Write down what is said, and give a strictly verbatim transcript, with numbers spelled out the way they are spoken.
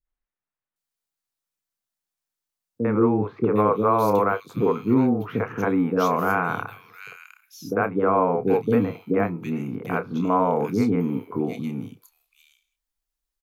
امروز که بازارت پرجوش خریدار است، دریاب و بنه گنجی از مایه نیکویی.